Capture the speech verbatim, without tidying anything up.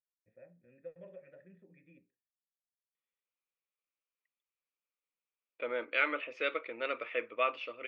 فاهم؟ لان ده برضه احنا داخلين سوق جديد. تمام، اعمل حسابك إن أنا باحب بعد شهرين